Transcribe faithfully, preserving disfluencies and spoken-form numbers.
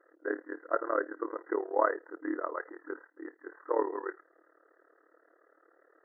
There's just, I don't know, it just doesn't feel right to do that. Like, it's just, it's just so horrific.